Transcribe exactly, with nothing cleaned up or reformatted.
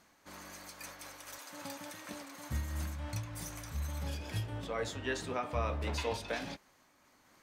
So I suggest to have a big saucepan.